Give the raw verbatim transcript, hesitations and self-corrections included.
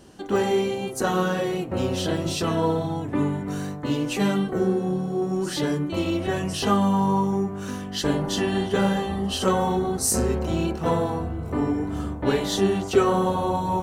堆在你身受辱，你全无声地忍受，甚至忍受死的痛苦，为是救